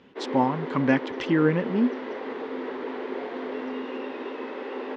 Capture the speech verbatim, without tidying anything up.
Spawn, come back to peer in at me.